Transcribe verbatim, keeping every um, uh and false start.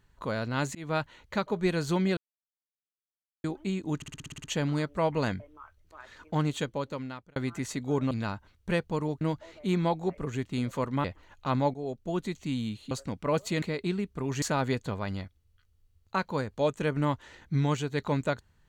koja naziva kako bi razumjeli i u čemu je problem. Oni će potom napraviti sigurno na preporuku i mogu pružiti informacije, a mogu uputiti ih jasno procjenke ili pružiti savjetovanje. Ako je potrebno, možete kontaktirati